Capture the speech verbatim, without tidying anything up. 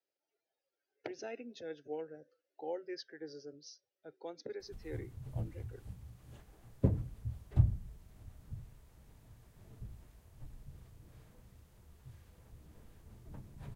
Presiding Judge Walrath called these criticisms a conspiracy theory on record.